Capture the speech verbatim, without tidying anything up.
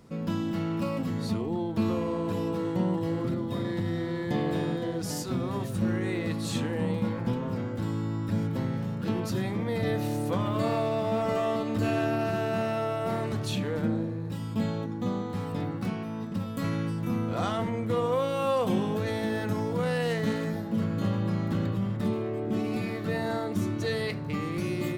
So blow the whistle, freight train, and take me far on down the track. I'm going away, leaving today.